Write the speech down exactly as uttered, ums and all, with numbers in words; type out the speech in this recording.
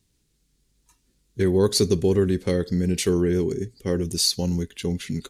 It works at the Butterley Park Miniature Railway, part of the Swanwick Junction